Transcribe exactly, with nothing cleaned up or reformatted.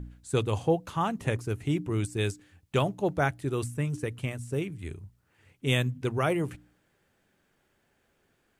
So the whole context of Hebrews is don't go back to those things that can't save you. And the writer of